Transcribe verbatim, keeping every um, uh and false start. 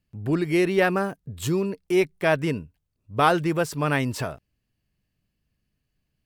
बुल्गेरियामा जुन एकका दिन बाल दिवस मनाइन्छ।